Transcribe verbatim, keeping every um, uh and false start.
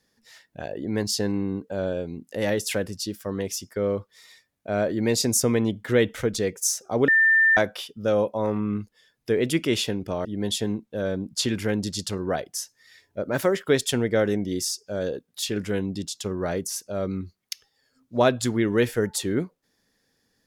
Uh, you mentioned um, A I strategy for Mexico. Uh, you mentioned so many great projects. I would like back though on the education part. You mentioned um, children digital rights. Uh, my first question regarding these uh, children digital rights, um, what do we refer to?